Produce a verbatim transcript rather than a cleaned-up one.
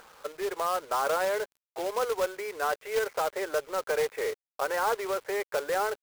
મંદિરમાં નારાયણ કોમલવલ્લી નાચિયર સાથે લગ્ન કરે છે અને આ દિવસે કલ્યાણ